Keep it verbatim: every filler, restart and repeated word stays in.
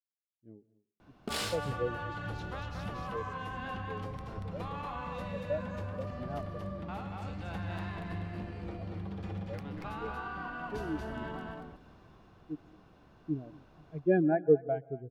you know, it wasn't very good for the but that's that's now something that, you know, again, that goes back to the